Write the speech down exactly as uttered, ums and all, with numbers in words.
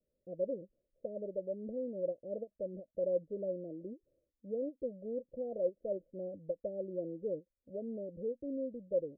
ಅವರು ಸಾವಿರದ ಒಂಬೈನೂರ ಅರವತ್ತೊಂಬತ್ತರ ಜುಲೈನಲ್ಲಿ ಎಂಟು ಗೂರ್ಖಾ ರೈಫಲ್ಸ್ನ ಬಟಾಲಿಯನ್ಗೆ ಒಮ್ಮೆ ಭೇಟಿ ನೀಡಿದ್ದರು.